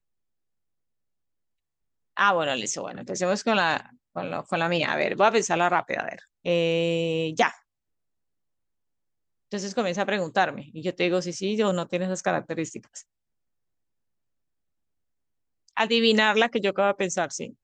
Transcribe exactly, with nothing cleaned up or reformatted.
Ah, bueno, listo. Bueno, empecemos con la, con la, con la mía. A ver, voy a pensarla rápida. A ver. Eh, ya. Entonces comienza a preguntarme y yo te digo si sí o no tiene esas características. Adivinar la que yo acabo de pensar, sí.